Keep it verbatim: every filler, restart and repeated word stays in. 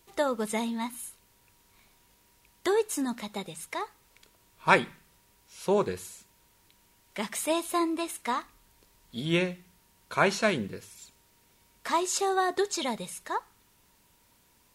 とうございます。ドイツの方ですか？はい、そうです。学生さんですか？いいえ、会社員です。会社はどちらですか？